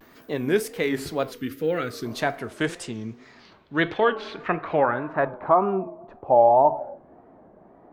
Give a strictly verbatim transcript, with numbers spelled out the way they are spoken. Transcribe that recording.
In this case, what's before us in chapter fifteen, reports from Corinth had come to Paul